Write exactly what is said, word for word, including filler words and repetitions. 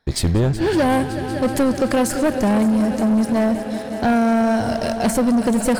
И тебе? Ну да, это вот как раз хватание, там, не знаю, а, особенно когда тебя